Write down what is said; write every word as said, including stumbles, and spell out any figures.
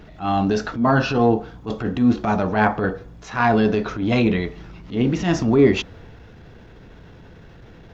Um, this commercial was produced by the rapper Tyler, the Creator. Yeah, he be saying some weird shit.